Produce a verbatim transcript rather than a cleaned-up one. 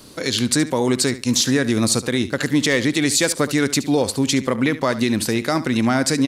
Жильцы по улице Киншлер, девяносто три. Как отмечают жители, сейчас квартиры тепло. В случае проблем по отдельным стоякам принимаются